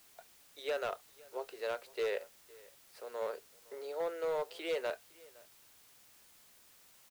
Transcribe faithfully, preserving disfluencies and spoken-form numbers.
嫌なわけじゃなくて、その日本の綺麗な